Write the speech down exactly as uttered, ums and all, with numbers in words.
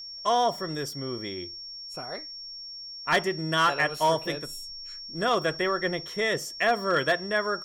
all from this movie. Sorry? I did not at all think that... No, that they were going to kiss, ever. That never